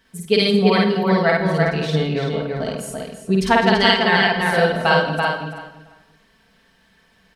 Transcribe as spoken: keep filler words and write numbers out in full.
is getting more and more representation in your workplace. We touched on that in our episode about, about